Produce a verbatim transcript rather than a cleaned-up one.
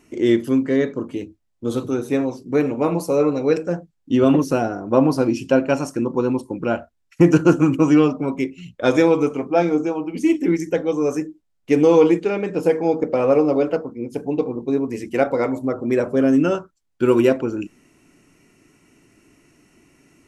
eh, fue un cague porque nosotros decíamos, bueno, vamos a dar una vuelta y vamos a, vamos a visitar casas que no podemos comprar. Entonces nos íbamos como que hacíamos nuestro plan y nos decíamos, visita, visita cosas así, que no, literalmente, o sea, como que para dar una vuelta, porque en ese punto pues no podíamos ni siquiera pagarnos una comida afuera ni nada, pero ya pues el